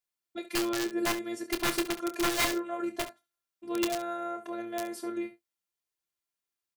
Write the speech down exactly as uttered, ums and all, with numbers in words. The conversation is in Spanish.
Me quedo desde la y me dice que por cierto creo que voy a ver una ahorita. Voy a ponerme a eso.